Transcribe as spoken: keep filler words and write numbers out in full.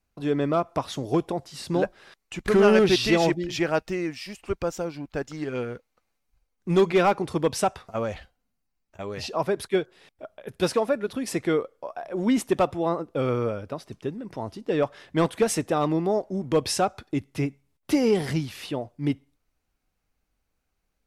du M M A par son retentissement. Là, tu peux me la répéter, j'ai, envie... j'ai raté juste le passage où tu as dit... Euh... Nogueira contre Bob Sapp. Ah ouais. Ah ouais. En fait, parce que parce qu'en fait le truc c'est que oui c'était pas pour un euh, attends c'était peut-être même pour un titre d'ailleurs, mais en tout cas c'était un moment où Bob Sapp était terrifiant, mais